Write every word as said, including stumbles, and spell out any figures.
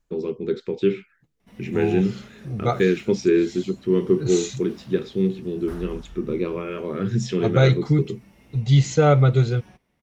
dans un contexte sportif, Oh, j'imagine. bah, Après, je pense que c'est c'est surtout un peu pour, pour les petits garçons qui vont devenir un petit peu bagarreurs euh, si on les ah met à bah la boxe trop écoute, tôt. dis ça à ma deuxième.